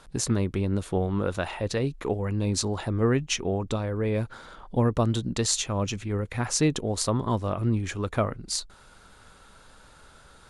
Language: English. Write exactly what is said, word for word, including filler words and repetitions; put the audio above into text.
This may be in the form of a headache or a nasal hemorrhage or diarrhea or abundant discharge of uric acid or some other unusual occurrence.